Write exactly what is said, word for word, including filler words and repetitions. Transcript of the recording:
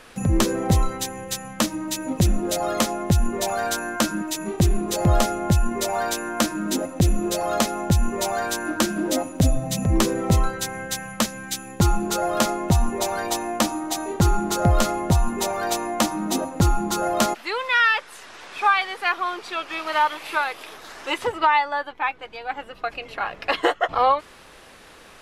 Children without a truck. This is why I love the fact that Diego has a fucking truck. Oh.